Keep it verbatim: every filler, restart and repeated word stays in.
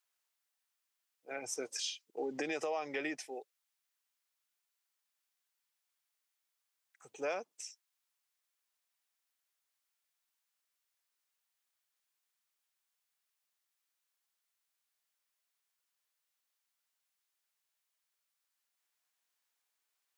يا ساتر، والدنيا طبعا جليد فوق. طلعت.